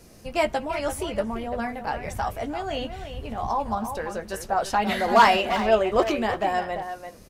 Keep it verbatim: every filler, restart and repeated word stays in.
You get, the more you'll see, the more you'll learn about yourself. And really, you know, all monsters are just about shining the light and really looking at them and